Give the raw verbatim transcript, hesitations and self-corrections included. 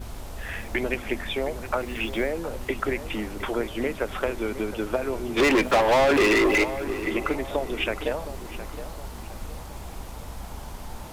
Une réflexion individuelle et collective. Pour résumer, ça serait de, de, de valoriser les paroles et, et les connaissances de chacun,